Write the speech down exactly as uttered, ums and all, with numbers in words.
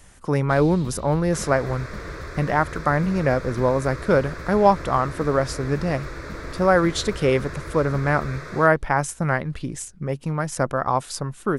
Luckily, my wound was only a slight one, and after binding it up as well as I could, I walked on for the rest of the day, till I reached a cave at the foot of a mountain, where I passed the night in peace, making my supper off some fruit